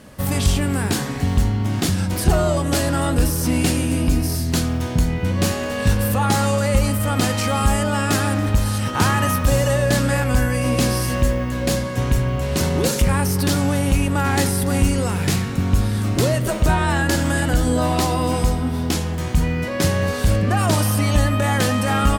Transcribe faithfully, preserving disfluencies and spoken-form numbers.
Fisherman tumbling on the seas, far away from a dry land and its bitter memories. Will cast away my sweet life with abandonment and love. No ceiling bearing down.